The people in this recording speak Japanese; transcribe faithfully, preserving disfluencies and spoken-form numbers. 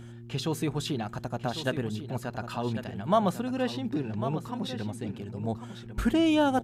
粧水欲しいな、カタカタ調べる日本製あったら買うみたいな、まあまあそれぐらいシンプルなものかもしれませんけれども、プレイヤーが